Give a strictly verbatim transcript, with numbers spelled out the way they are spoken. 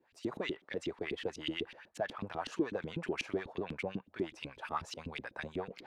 集会该集会涉及在长达数月的民主示威活动中对警察行为的担忧。